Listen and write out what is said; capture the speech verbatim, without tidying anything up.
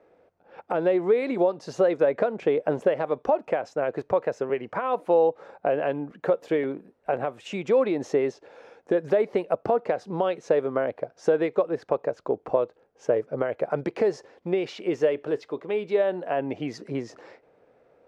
And they really want to save their country, and they have a podcast now, because podcasts are really powerful and, and cut through and have huge audiences, that they think a podcast might save America. So they've got this podcast called Pod Save America. And because Nish is a political comedian and he's he's